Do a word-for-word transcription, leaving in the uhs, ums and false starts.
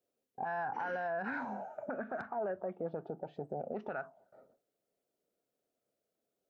ale, ale takie rzeczy też się zdarzają. Jeszcze raz.